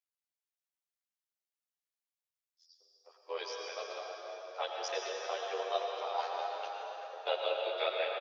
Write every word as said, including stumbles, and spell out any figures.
すごいですね。なんか、感受性の寛容なのか、なんだかわかんない。